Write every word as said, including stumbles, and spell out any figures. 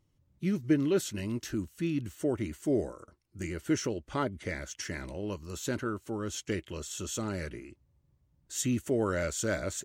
You've been listening to Feed forty-four, the official podcast channel of the Center for a Stateless Society. C four S S